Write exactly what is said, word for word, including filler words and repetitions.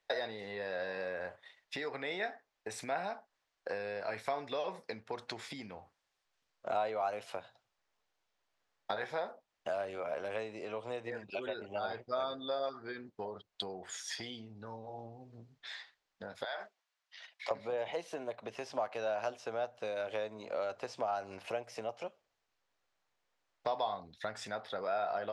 يعني آه، في اغنيه اسمها آه، I found love in Portofino. ايوه عارفها. عارفها؟ ايوه الاغاني دي، الاغنيه دي هي من الاغاني بتقول اللي انا I بحبها found جدا. love in Portofino. فاهم؟ طب حس انك بتسمع كده، هل سمعت اغاني، آه، تسمع عن فرانك سيناترا؟ طبعا فرانك سيناترا بقى I